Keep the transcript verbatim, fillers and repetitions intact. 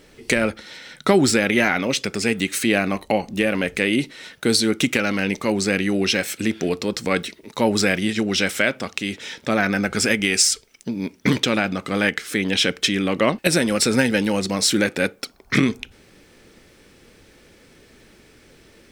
Kauser János, tehát az egyik fiának a gyermekei közül ki kell emelni Kauser József Lipótot, vagy Kauser Józsefet, aki talán ennek az egész családnak a legfényesebb csillaga. ezernyolcszáznegyvennyolcban született